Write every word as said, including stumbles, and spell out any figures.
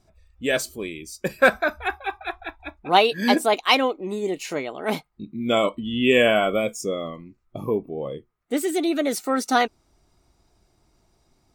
Yes, please. Right? It's like, I don't need a trailer. No, yeah, that's, um, oh boy. This isn't even his first time.